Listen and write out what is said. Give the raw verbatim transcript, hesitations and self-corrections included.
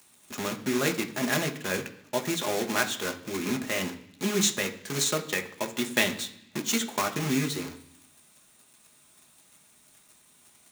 related an anecdote of his old master, William Penn, in respect to the subject of defence, which is quite amusing.